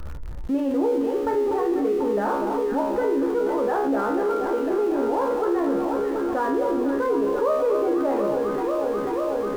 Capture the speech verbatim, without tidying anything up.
నేను ఏ పరిచయాలు లేకుండా ఒక్క నిమిషం కూడా వ్యాయామం చేయలేనేమో అనుకున్నాను, కానీ ఇంకా ఎక్కువ చేశాను.